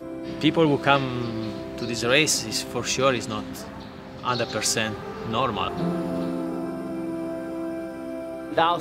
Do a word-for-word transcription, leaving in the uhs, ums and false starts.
People who come to this race is for sure is not one hundred percent normal.